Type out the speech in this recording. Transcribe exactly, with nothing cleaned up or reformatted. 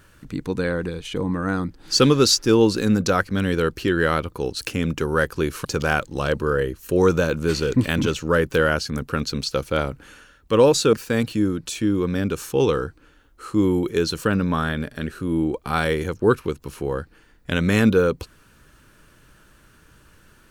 people there to show them around. Some of the stills in the documentary that are periodicals came directly to that library for that visit and just right there asking to print some stuff out. But also thank you to Amanda Fuller, who is a friend of mine and who I have worked with before. And Amanda